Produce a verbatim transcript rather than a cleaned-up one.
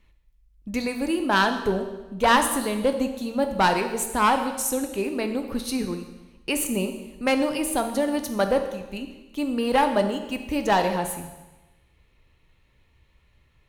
Delivery man ਤੋਂ gas cylinder ਦੀ ਕੀਮਤ ਬਾਰੇ ਵਿਸਥਾਰ ਵਿੱਚ ਸੁਣ ਕੇ ਮੈਨੂੰ ਖੁਸ਼ੀ ਹੋਈ। ਇਸ ਨੇ ਮੈਨੂੰ ਇਹ ਸਮਝਣ ਵਿੱਚ ਮਦਦ ਕੀਤੀ ਕਿ ਮੇਰਾ ਮਨੀ ਕਿੱਥੇ ਜਾ ਰਿਹਾ ਸੀ।